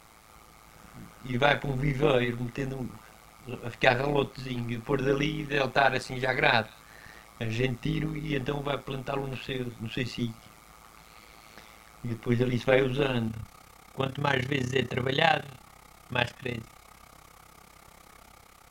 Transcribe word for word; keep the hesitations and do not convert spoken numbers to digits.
E vai para o viveiro, metendo, a ficar ralotezinho, e pôr dali e dele estar assim já grado. A gente tira e então vai plantá-lo no seu, no seu sítio. E depois ali se vai usando. Quanto mais vezes é trabalhado, mais cresce.